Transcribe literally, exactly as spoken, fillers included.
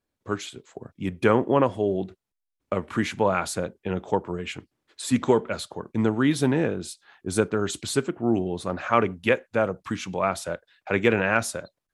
purchase it for. You don't want to hold an appreciable asset in a corporation, C Corp, S Corp. And the reason is, is that there are specific rules on how to get that appreciable asset, how to get an asset